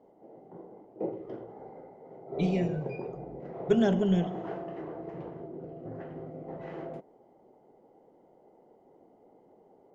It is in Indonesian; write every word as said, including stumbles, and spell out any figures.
Iya, benar-benar.